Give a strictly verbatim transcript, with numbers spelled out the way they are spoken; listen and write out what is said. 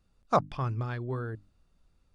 Upon my word.